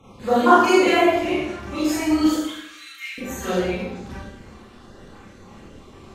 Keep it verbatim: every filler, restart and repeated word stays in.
वहाँ के डायरेक्टली